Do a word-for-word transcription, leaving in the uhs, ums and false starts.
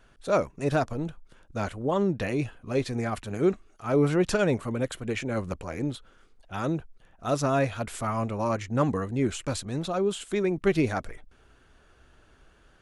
So it happened that one day, late in the afternoon, I was returning from an expedition over the plains, and, as I had found a large number of new specimens, I was feeling pretty happy.